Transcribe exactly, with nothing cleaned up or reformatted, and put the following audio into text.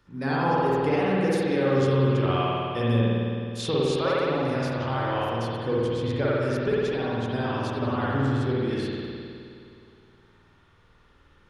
Now, if Gannon gets the Arizona job, and then so Steichen only has to hire offensive coaches. He's got his big challenge now is going to hire who's going to be his